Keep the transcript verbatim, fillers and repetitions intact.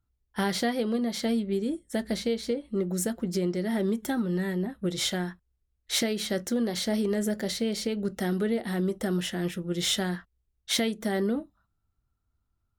aha shaaha emwe na shaaha ibiri z'akasheeshe niguza kugyendera aha mita munaana buri shaaha. Shaaha ishatu na shaaha ina z'akasheeshe gutambure aha mita mushanju buri shaaha. Shaaha itaano